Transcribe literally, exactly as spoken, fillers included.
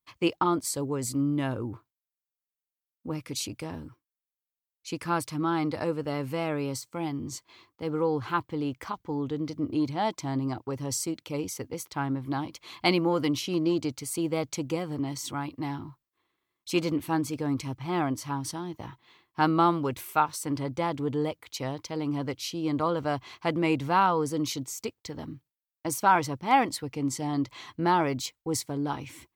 The answer was no. Where could she go? She cast her mind over their various friends. They were all happily coupled and didn't need her turning up with her suitcase at this time of night, any more than she needed to see their togetherness right now. She didn't fancy going to her parents' house either. Her mum would fuss and her dad would lecture, telling her that she and Oliver had made vows and should stick to them. As far as her parents were concerned, marriage was for life.